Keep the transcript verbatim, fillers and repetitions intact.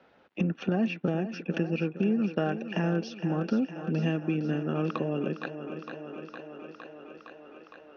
In flashbacks, it is revealed that Al's mother may have been an alcoholic.